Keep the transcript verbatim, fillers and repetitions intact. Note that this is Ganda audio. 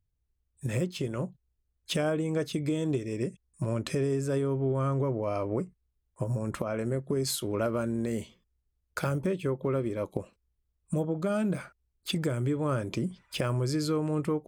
naye kino kyalinga kigenderere mu ntereeza y'obuwangwa bwabwe omuntu aleme kwesuula banne. Kampe ekyokulabirako. Mu Buganda kigambibwa nti kya muzizo omuntu